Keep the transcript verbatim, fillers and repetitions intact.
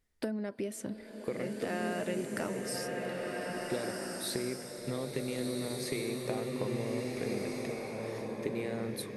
Todo en una pieza. Correcto. Evitar el caos. Claro, sí, no, tenían una, sí, estaban cómodos, tenían sus